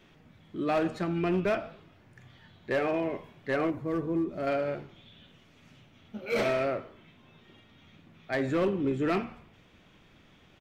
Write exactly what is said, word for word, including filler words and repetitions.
লালচাম মাণ্ডা তেওঁৰ তেওঁৰ ঘৰ হ'ল আইজল মিজোৰাম।